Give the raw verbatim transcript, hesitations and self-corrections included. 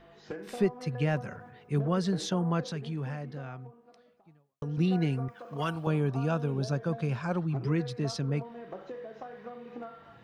fit together. It wasn't so much like you had, um, you know, leaning one way or the other. It was like, okay, how do we bridge this and make